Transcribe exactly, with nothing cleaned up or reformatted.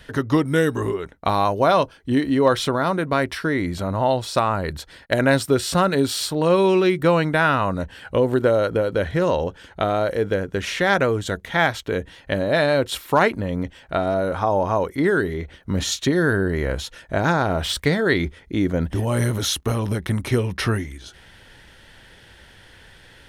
like a good neighborhood? Uh, well, you, you are surrounded by trees on all sides, and as the sun is slowly going down over the, the, the hill, uh, the, the shadows are cast, uh, and it's frightening, uh, how, how eerie, mysterious, ah, scary even. Do I have a spell that can kill trees?